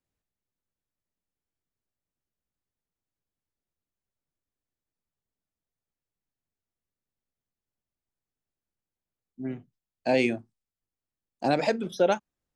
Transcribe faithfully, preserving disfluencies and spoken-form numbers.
مم. ايوه، انا بحب بصراحه